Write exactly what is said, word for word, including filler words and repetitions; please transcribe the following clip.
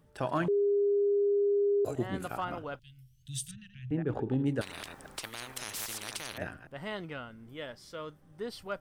تا آن خوب میفهمم. این به خوبی میدانم که من تحصیل نکردم.